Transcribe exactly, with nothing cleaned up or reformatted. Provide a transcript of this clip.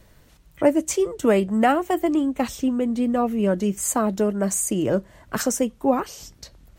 Roeddet ti'n dweud na fydden ni'n gallu mynd i nofio dydd Sadwrn a Sul achos ei gwallt?